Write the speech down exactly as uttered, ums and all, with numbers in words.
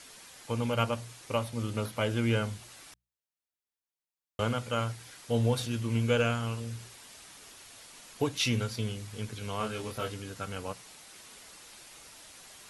Quando eu morava próximo dos meus pais, eu ia semana pra. O almoço de domingo era rotina, assim, entre nós. Eu gostava de visitar minha avó.